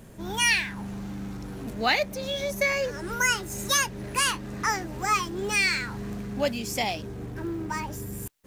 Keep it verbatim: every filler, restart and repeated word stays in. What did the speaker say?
Now. What did you just say? I'm gonna shut up now. What did you say?